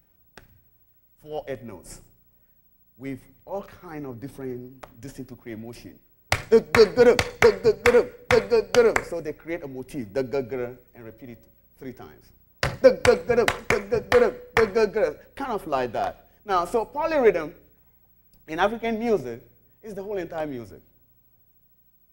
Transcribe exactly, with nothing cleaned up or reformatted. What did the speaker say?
four head notes with all kind of different distinct to create motion. So they create a motif and repeat it three times. Kind of like that. Now, so polyrhythm in African music is the whole entire music.